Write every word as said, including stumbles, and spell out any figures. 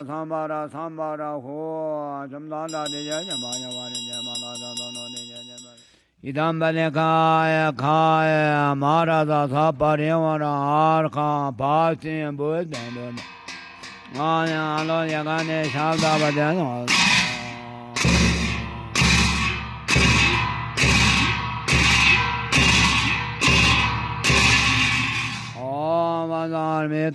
Sambara Sambara Ho Jamdanda Yamaya Yamana Idambalekaya Kaya Marada Saparivara Arka Pati Buddha Maya Aloya Gane Shabda Badano Om Azar